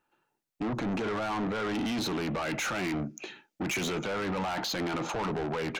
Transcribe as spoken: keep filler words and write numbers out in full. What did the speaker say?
You can get around very easily by train, which is a very relaxing and affordable way to